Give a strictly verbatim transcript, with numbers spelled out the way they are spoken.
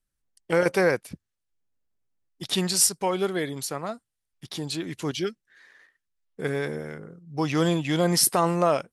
Evet, evet. İkinci spoiler vereyim sana. İkinci ipucu. Ee, bu Yunan- Yunanistan'la